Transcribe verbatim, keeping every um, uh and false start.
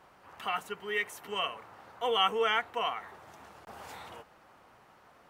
possibly explode. Allahu Akbar.